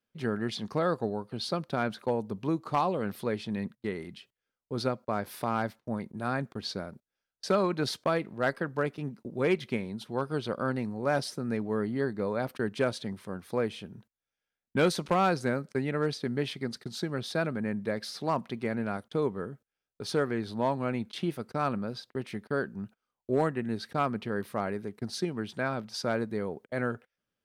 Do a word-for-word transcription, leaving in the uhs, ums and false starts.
Wage earners and clerical workers, sometimes called the blue-collar inflation gauge, was up by five point nine percent. So, despite record-breaking wage gains, workers are earning less than they were a year ago after adjusting for inflation. No surprise, then, that the University of Michigan's Consumer Sentiment Index slumped again in October. The survey's long-running chief economist, Richard Curtin, warned in his commentary Friday that consumers now have decided they will enter